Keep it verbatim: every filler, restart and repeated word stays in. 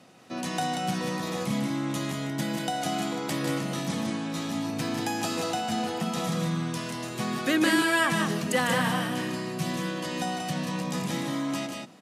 Remember I died.